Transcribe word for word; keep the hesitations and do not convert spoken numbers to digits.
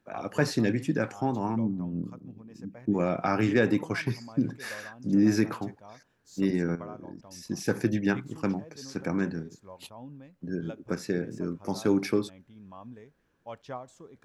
Bah, après, c'est une habitude à prendre, hein, mmh, lockdown खत्म होने से ou पहले à arriver à शुरू में décrocher महामारी के दौरान चला des हुआ écrans राज्य का et सबसे heu, बड़ा लॉकडाउन c'est था। ça fait du bien एक सौ vraiment, छह parce que दिनों ça तक permet चले de इस लॉकडाउन में de लगभग passer de तिरसठ penser à हज़ार autre chose. कोविड नाइनटीन मामले और चार सौ